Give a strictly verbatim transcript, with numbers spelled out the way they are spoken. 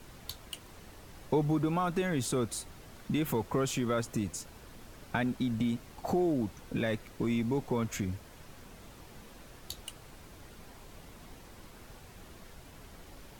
Obudu Mountain Resort dey for Cross River State and e dey cold like Oyibo country.